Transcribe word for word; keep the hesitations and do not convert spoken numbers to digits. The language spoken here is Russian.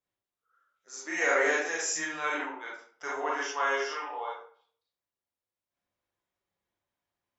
Сбер, я тебя сильно любит, ты будешь моей женой.